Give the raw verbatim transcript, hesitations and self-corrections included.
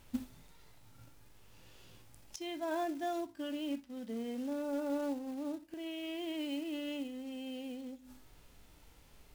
जेव्हा दौकडी पुढे मोकळी